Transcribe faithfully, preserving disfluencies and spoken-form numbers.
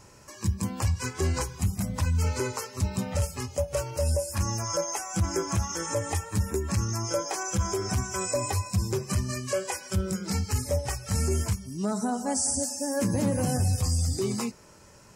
Mahawasaka bera